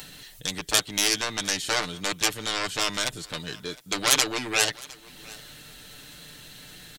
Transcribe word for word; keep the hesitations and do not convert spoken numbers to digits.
and Kentucky needed them, and they showed them. It's no different than O'Shawn Mathis come here. The, the way that we react